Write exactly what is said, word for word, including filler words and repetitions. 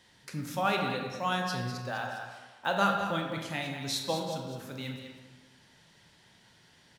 confided in prior to his death, at that point became responsible for the